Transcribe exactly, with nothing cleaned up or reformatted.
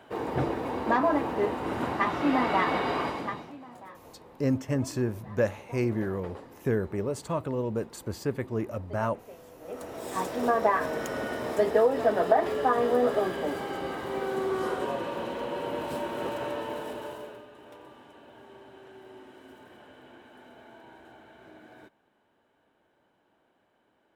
Intensive behavioral therapy. Let's talk a little bit specifically about. The doors on the left side will open.